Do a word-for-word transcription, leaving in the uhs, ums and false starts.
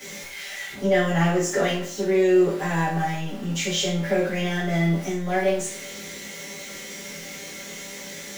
You know, when I was going through uh, my nutrition program and, and learning